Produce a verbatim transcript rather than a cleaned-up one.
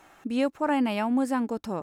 बियो फरायनायाव मोजां गथ'.